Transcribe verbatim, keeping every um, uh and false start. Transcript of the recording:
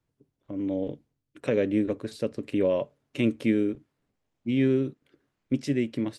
あの、海外留学した時は、研究いう道で行きました。